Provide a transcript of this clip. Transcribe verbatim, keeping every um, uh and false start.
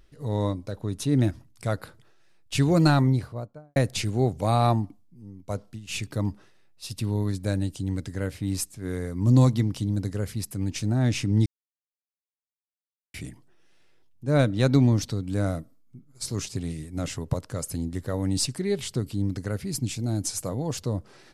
о такой теме, как чего нам не хватает, чего вам, подписчикам сетевого издания «Кинематографист», многим кинематографистам начинающим, не фильм. Да, я думаю, что для слушателей нашего подкаста ни для кого не секрет, что кинематографист начинается с того, что